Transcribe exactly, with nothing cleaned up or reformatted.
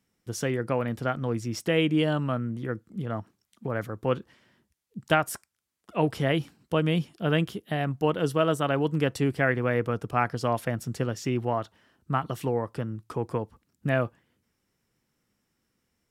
Let's say you're going into that noisy stadium and you're, you know, whatever. But that's okay by me, I think. Um, but as well as that, I wouldn't get too carried away about the Packers offense until I see what Matt LaFleur can cook up. Now,